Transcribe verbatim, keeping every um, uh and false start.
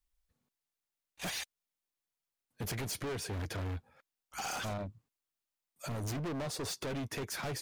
It's a conspiracy, I tell you. Uh, uh, zebra mussel study takes high